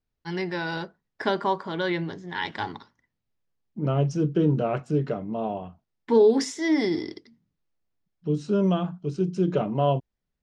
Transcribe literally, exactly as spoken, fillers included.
那个可口可乐原本是拿来干嘛？拿来治病的啊，治感冒啊，不是，不是吗？不是治感冒